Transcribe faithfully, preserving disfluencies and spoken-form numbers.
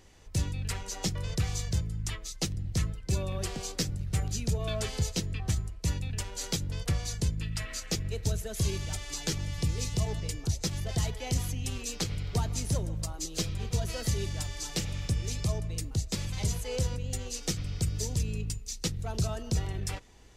Why, why? It was the seed of my life. It opened my eyes that I can see what is over me. It was the seed of my life. It opened my eyes and saved me, ooh, from gunmen.